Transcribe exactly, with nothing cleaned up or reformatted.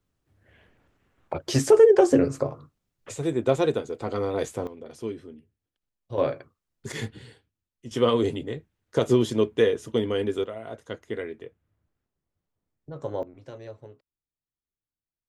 あ、喫茶店で出せるんですか？喫茶店で出されたんですよ。高菜ライス頼んだら、そういうふうに。はい。一番上にね、鰹節乗って、そこにマヨネーズをラーってかけられて。なんかまあ見た目は本